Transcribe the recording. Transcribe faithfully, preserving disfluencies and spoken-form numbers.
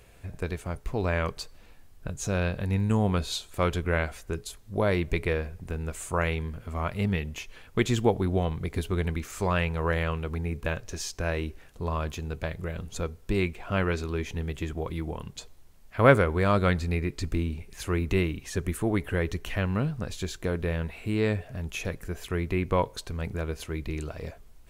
that if I pull out, that's a, an enormous photograph that's way bigger than the frame of our image, which is what we want because we're going to be flying around and we need that to stay large in the background. So a big high resolution image is what you want. However, we are going to need it to be three D. So before we create a camera, let's just go down here and check the three D box to make that a three D layer.